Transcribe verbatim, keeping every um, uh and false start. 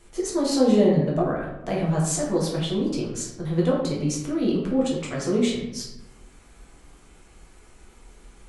Since my sojourn in the borough, they have had several special meetings and have adopted these three important resolutions.